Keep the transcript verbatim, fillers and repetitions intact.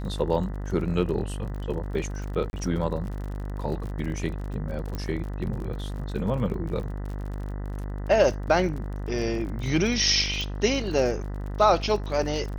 sabahın köründe de olsa, sabah beş buçukta hiç uyumadan kalkıp yürüyüşe gittiğim veya koşuya gittiğim oluyor aslında. Senin var mı öyle huyların? Evet, ben e, yürüyüş değil de daha çok hani